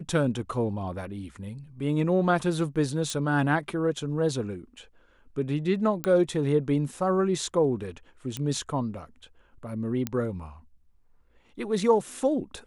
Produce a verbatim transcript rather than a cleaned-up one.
returned to Colmar that evening, being in all matters of business a man accurate and resolute, but he did not go till he had been thoroughly scolded for his misconduct by Marie Bromar. "It was your fault,"